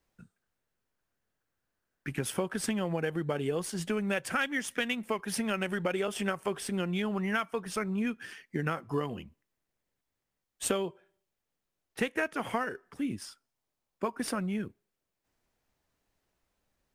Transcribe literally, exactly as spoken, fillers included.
Because focusing on what everybody else is doing, that time you're spending focusing on everybody else, you're not focusing on you. And when you're not focused on you, you're not growing. So take that to heart, please. Focus on you.